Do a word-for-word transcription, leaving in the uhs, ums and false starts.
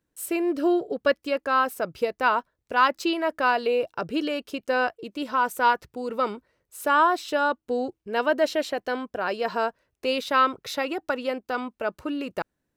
सिन्धु उपत्यका सभ्यता प्राचीनकाले अभिलेखित इतिहासात् पूर्वं सा.श.पू. नवदशशतं प्रायः तेषां क्षयपर्यन्तं प्रफुल्लिता।